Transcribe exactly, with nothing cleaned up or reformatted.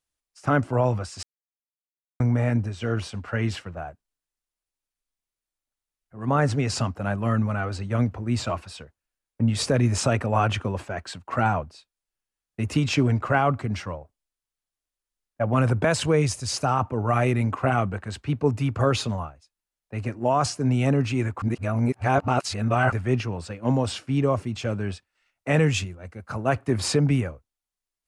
It's time for all of us to see this young man deserves some praise for that. It reminds me of something I learned when I was a young police officer, when you study the psychological effects of crowds. They teach you in crowd control that one of the best ways to stop a rioting crowd, because people depersonalize. They get lost in the energy of the individuals. They almost feed off each other's energy like a collective symbiote.